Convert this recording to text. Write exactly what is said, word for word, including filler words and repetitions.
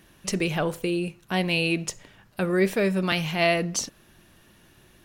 to be healthy. I need a roof over my head.